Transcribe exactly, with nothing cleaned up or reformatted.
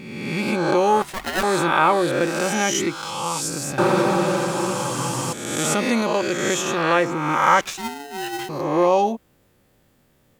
You can go for hours and hours, but it doesn't actually cost us anything. There's something about the Christian life when we actually grow